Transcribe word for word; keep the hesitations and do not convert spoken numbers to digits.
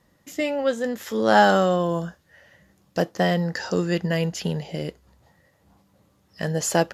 Everything was in flow, but then covid nineteen hit, and the